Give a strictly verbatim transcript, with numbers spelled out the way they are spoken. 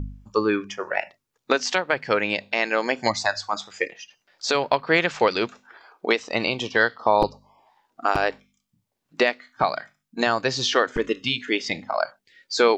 blue to red. Let's start by coding it, and it'll make more sense once we're finished. So I'll create a for loop with an integer called uh, dec color. Now this is short for the decreasing color. So